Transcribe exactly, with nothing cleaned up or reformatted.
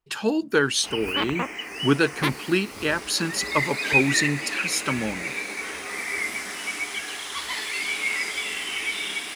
told their story with a complete absence of opposing testimony.